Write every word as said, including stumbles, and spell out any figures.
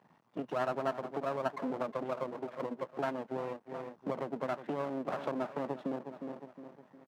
y que ahora con la apertura de las convocatorias con los diferentes planes de, de recuperación, transformación,